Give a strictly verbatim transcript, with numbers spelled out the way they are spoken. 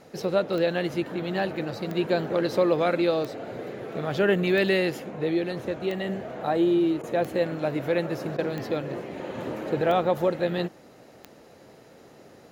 Esos datos de análisis criminal que nos indican cuáles son los barrios que mayores niveles de violencia tienen, ahí se hacen las diferentes intervenciones. Se trabaja fuertemente